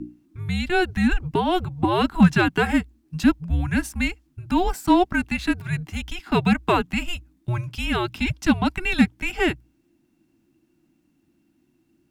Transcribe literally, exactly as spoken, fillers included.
मेरा दिल बाग बाग हो जाता है जब बोनस में दो सौ प्रतिशत वृद्धि की खबर पाते ही उनकी आंखें चमकने लगती है।